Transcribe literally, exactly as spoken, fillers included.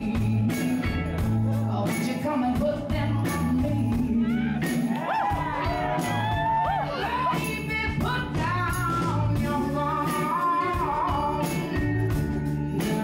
Oh, would you come and put them on me? Baby, put down your phone.